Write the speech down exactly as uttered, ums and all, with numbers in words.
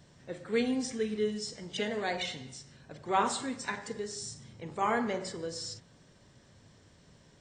of Greens leaders and generations of grassroots activists, environmentalists,